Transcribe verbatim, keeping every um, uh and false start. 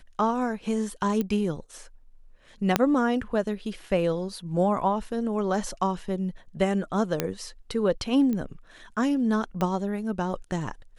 are his ideals. Never mind whether he fails more often or less often than others to attain them. I am not bothering about that.